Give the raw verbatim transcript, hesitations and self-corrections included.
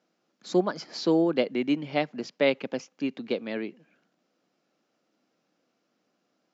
So much so that they didn't have the spare capacity to get married.